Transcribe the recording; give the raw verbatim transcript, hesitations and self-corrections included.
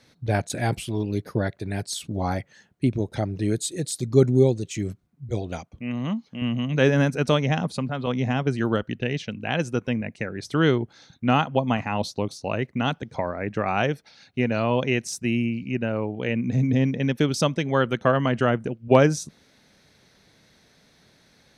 That's absolutely correct, and that's why people come to you. It's it's the goodwill that you've built up. Mm-hmm, mm-hmm. And that's, that's all you have. Sometimes all you have is your reputation. That is the thing that carries through, not what my house looks like, not the car I drive. You know, it's the, you know, and and, and, and if it was something where the car I might drive that was